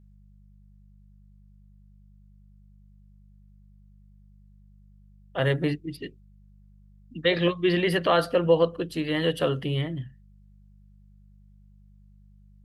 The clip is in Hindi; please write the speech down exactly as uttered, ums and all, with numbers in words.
अरे बिजली से देख लो, बिजली से तो आजकल बहुत कुछ चीजें हैं जो चलती हैं।